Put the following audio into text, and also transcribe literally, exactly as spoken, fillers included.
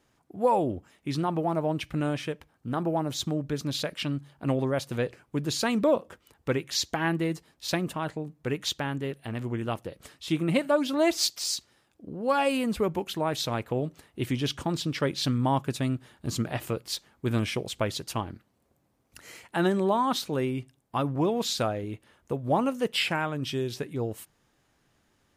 Whoa, he's number one of entrepreneurship, number one of small business section, and all the rest of it with the same book, but expanded, same title, but expanded, and everybody loved it. So you can hit those lists way into a book's life cycle if you just concentrate some marketing and some efforts within a short space of time. And then lastly, I will say that one of the challenges that you'll